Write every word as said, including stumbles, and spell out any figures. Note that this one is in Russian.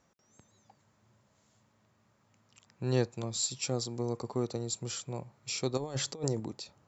нет но сейчас было какое то не смешно еще давай что нибудь